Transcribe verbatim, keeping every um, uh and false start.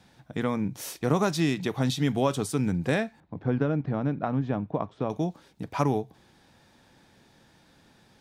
이런 여러 가지 이제 관심이 모아졌었는데 별다른 대화는 나누지 않고 악수하고 바로